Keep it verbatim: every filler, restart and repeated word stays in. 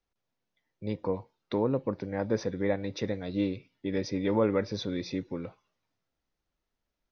Nikko tuvo la oportunidad de servir a Nichiren allí y decidió volverse su discípulo.